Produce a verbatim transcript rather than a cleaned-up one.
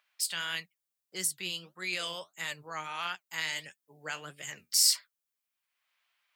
on is being real and raw and relevant.